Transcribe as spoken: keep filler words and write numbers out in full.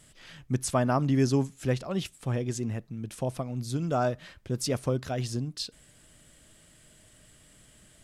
mit zwei Namen, die wir so vielleicht auch nicht vorhergesehen hätten, mit Vorfang und Syndal plötzlich erfolgreich sind.